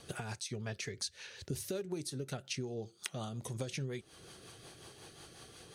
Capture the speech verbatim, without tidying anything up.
at your metrics. The third way to look at your um, conversion rate